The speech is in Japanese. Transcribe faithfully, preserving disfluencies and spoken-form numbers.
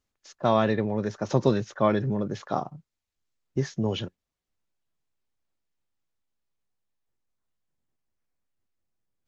使われるものですか？外で使われるものですか？イエス、ノーじゃない。